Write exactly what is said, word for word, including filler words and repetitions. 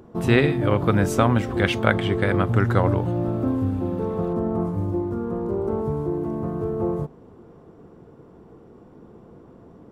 et reconnaissant, mais je vous cache pas que j'ai quand même un peu le cœur lourd.